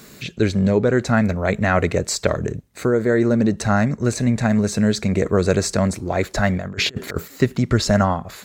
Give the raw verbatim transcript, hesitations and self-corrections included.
There's no better time than right now to get started. For a very limited time, Listening Time listeners can get Rosetta Stone's lifetime membership for fifty percent off.